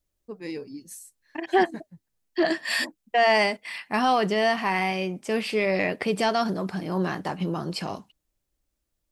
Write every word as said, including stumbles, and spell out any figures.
特别有意思。对，然后我觉得还就是可以交到很多朋友嘛，打乒乓球。